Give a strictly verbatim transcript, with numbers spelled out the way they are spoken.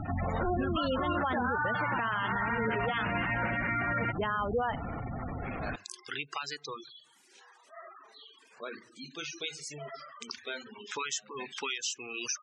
พรุ่งนี้มันวันหยุดราชการนะรู้หรือยังยาวด้วยOlha, e depois põe-se assim um pano. Põe-se, põe-se uns